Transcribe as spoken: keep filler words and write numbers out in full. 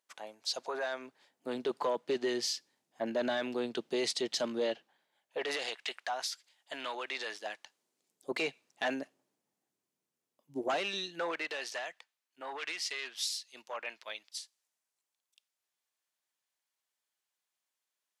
time. Suppose I am going to copy this and then I am going to paste it somewhere. It is a hectic task and nobody does that. Okay, and while nobody does that, nobody saves important points.